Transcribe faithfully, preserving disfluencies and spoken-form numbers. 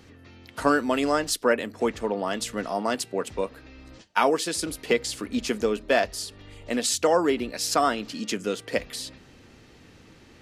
current money line, spread, and point total lines from an online sportsbook, our system's picks for each of those bets, and a star rating assigned to each of those picks.